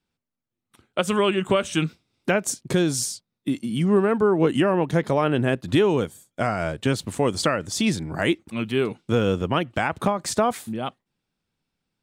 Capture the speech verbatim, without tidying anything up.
That's a really good question. That's because you remember what Jarmo Kekalainen had to deal with uh, just before the start of the season, right? I do. The the Mike Babcock stuff? Yeah.